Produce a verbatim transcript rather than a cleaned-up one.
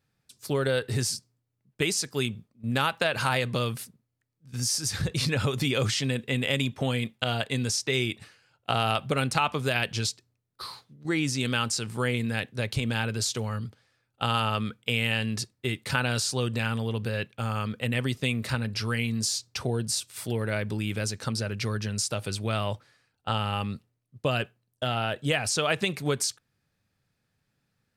Florida is basically not that high above this is, you know, the ocean at, in any point uh, in the state. Uh, but on top of that, just crazy amounts of rain that that came out of the storm. Um, and it kind of slowed down a little bit. Um, and everything kind of drains towards Florida, I believe, as it comes out of Georgia and stuff as well. Um, but uh, yeah, so I think what's